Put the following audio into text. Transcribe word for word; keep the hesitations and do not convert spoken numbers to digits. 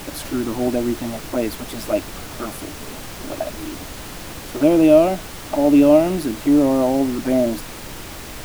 a screw to hold everything in place, which is like perfect what I need. So there they are, all the arms, and here are all the bearings.